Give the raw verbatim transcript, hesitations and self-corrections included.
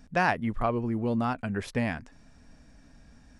That you probably will not understand.